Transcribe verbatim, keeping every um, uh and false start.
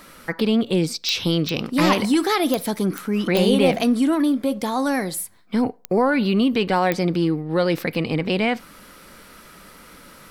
Marketing is changing. Yeah, you got to get fucking creative, creative and you don't need big dollars. No, or you need big dollars and to be really freaking innovative.